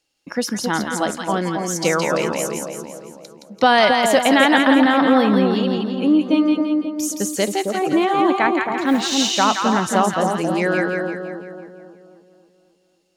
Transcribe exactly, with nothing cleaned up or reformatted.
Christmastown is like on steroids. But so, and I don't, I mean, I don't really need anything specific right now. Like I, I kind of shop for myself as the year